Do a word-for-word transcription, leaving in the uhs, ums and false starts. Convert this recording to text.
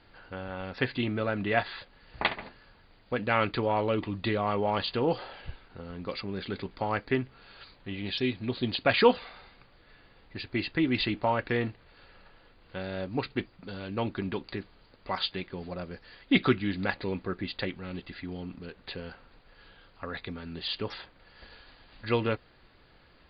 uh, fifteen mil M D F. Went down to our local D I Y store and got some of this little piping. As you can see, nothing special, just a piece of P V C piping. Uh, must be uh, non-conductive plastic or whatever. You could use metal and put a piece of tape around it if you want, but uh, I recommend this stuff. Drilled a